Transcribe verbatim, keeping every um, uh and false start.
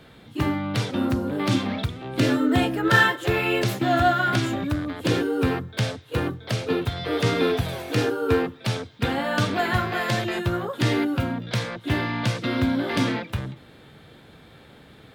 You, you make my dreams come true. You, you, you, well, well, well, you, you, you, you.